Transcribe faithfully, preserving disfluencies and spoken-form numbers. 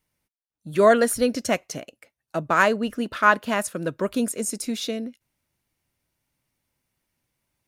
You're listening to Tech Tank, a bi-weekly podcast from the Brookings Institution